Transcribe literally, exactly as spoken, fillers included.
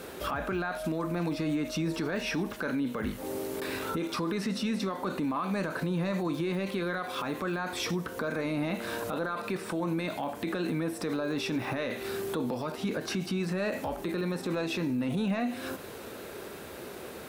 Hyperlapse mode में मुझे ये चीज़ जो है शूट करनी पड़ी। एक छोटी सी चीज़ जो आपको दिमाग में रखनी है वो ये है कि अगर आप हाइपरलैप्स शूट कर रहे हैं, अगर आपके फ़ोन में ऑप्टिकल इमेज स्टेबलाइजेशन है तो बहुत ही अच्छी चीज़ है। ऑप्टिकल इमेज स्टेबलाइजेशन नहीं है